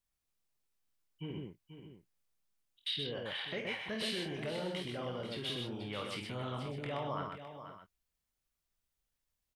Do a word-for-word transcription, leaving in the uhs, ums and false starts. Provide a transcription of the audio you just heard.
嗯嗯嗯。是，哎，但是你刚刚提到的，就是你有几个目标嘛？